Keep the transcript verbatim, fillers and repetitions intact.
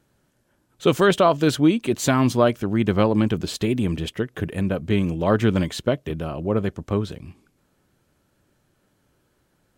So first off this week, it sounds like the redevelopment of the Stadium District could end up being larger than expected. Uh, what are they proposing?